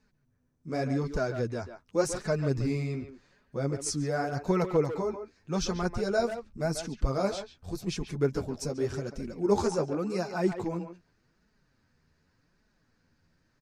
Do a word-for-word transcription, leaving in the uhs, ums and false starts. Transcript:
מעליות האגדה. הוא היה שחקן מדהים, הוא היה מצוין, הכל הכל הכל. לא שמעתי עליו מאז שהוא פרש, חוץ משהוא קיבל את החולצה בהיכל הטילה. הוא לא חזר, הוא לא נהיה אייקון